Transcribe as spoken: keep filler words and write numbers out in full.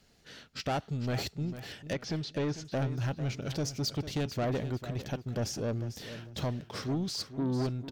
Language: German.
starten möchten. Axiom Space ähm, hatten wir schon öfters diskutiert, weil die angekündigt hatten, dass ähm, Tom Cruise und